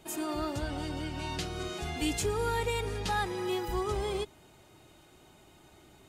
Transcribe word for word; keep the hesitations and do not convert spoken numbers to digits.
rồi, vì Chúa đến ban niềm vui.